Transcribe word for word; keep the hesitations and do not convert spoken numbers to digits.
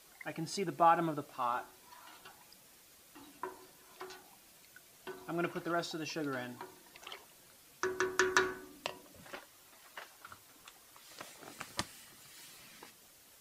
I can see the bottom of the pot. I'm going to put the rest of the sugar in.